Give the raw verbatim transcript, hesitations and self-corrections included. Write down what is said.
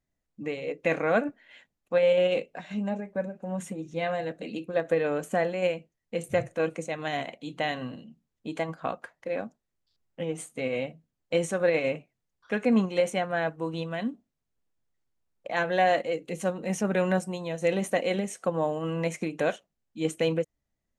de terror. Fue, ay, no recuerdo cómo se llama la película, pero sale este actor que se llama Ethan, Ethan Hawke, creo. Este, es sobre, creo que en inglés se llama Boogeyman. Habla, eh, es, so- es sobre unos niños. Él está, él es como un escritor y está investigando.